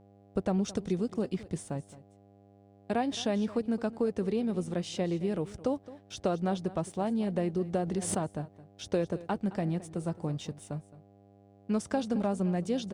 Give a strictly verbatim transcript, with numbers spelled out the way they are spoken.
потому что привыкла их писать. Раньше они хоть на какое-то время возвращали веру в то, что однажды послания дойдут до адресата, что этот ад наконец-то закончится. Но с каждым разом надежда